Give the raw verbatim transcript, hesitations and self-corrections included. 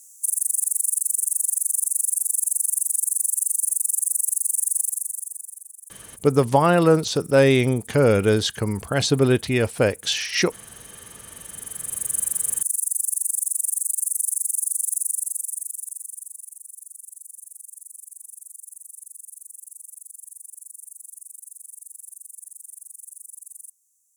But the violence that they incurred as compressibility effects shook